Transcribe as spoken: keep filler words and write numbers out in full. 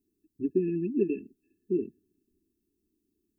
一个人一两次。